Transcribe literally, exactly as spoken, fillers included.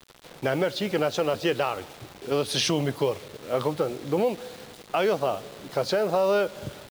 Na merci që na çon atje larg, edhe se shumë i korr. A kupton? Domthon ajo tha, ka qenë tha dhe